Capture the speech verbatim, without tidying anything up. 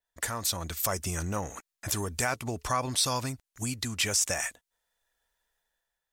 counts on to fight the unknown. And through adaptable problem solving, we do just that.